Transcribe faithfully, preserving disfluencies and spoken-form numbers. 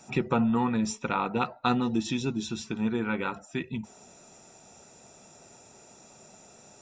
Anche Pannone e Strada hanno deciso di sostenere i ragazzi in